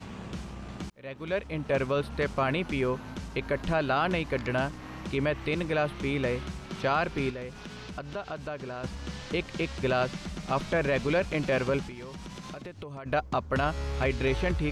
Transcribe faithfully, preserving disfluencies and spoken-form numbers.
Regular ਇੰਟਰਵਲਸ 'ਤੇ ਪਾਣੀ ਪੀਓ। ਇਕੱਠਾ ਲਾਹ ਨਹੀਂ ਕੱਢਣਾ ਕਿ ਮੈਂ ਤਿੰਨ ਗਲਾਸ ਪੀ ਲਏ, ਚਾਰ ਪੀ ਲਏ, ਅੱਧਾ ਅੱਧਾ ਗਲਾਸ, ਇੱਕ ਇੱਕ ਗਲਾਸ ਆਫਟਰ ਰੈਗੂਲਰ ਇੰਟਰਵਲ ਪੀਓ ਅਤੇ ਤੁਹਾਡਾ ਆਪਣਾ ਹਾਈਡਰੇਸ਼ਨ ਠੀਕ